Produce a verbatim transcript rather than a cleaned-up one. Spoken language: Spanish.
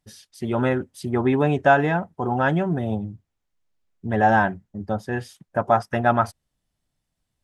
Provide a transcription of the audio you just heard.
Si yo me, si yo vivo en Italia por un año, me, me la dan. Entonces, capaz tenga más